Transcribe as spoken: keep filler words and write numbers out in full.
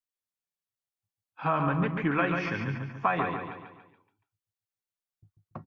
Her manipulation failed.